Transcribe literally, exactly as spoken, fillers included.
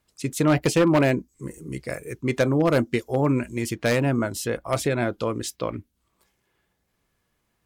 Sitten siinä on ehkä semmoinen, mikä, että mitä nuorempi on, niin sitä enemmän se asianajotoimiston